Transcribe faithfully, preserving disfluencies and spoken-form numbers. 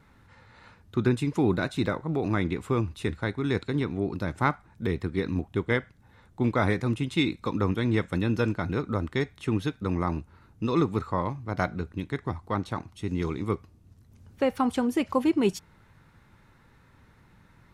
Thủ tướng Chính phủ đã chỉ đạo các bộ ngành địa phương triển khai quyết liệt các nhiệm vụ giải pháp để thực hiện mục tiêu kép. Cùng cả hệ thống chính trị, cộng đồng doanh nghiệp và nhân dân cả nước đoàn kết, chung sức đồng lòng, nỗ lực vượt khó và đạt được những kết quả quan trọng trên nhiều lĩnh vực. Về phòng chống dịch covid mười chín,